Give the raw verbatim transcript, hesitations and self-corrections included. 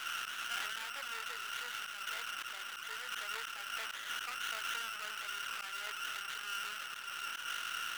Another major issue is that civil service conduct of short-term work that requires engineering expertise.